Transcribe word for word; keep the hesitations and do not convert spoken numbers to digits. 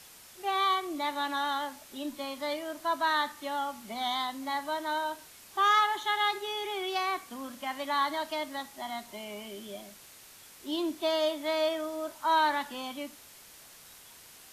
Benne van az intéző úr kabátja, benne van a páros aranygyűrűje, turkevi lánya kedves szeretője. Intéző úr, arra kérjük,